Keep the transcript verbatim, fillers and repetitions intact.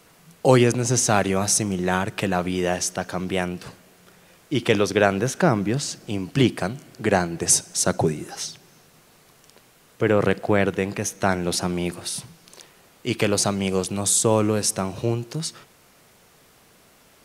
Hoy es necesario asimilar que la vida está cambiando y que los grandes cambios implican grandes sacudidas. Pero recuerden que están los amigos y que los amigos no solo están juntos